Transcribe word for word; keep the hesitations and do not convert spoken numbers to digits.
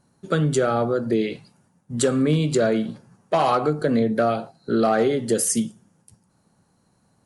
ਪੰਜਾਬ ਦੇ ਜੰਮੀ ਜਾਈ ਭਾਗ ਕਨੇਡਾ ਲਾਏ ਜੱਸੀ